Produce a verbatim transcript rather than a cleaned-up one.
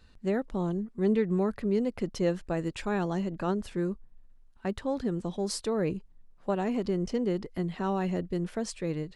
Thereupon, rendered more communicative by the trial I had gone through, I told him the whole story, what I had intended and how I had been frustrated.